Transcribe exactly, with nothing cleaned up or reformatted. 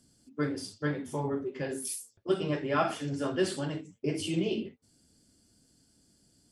bring this, bring it forward, because looking at the options on this one, it's, it's unique.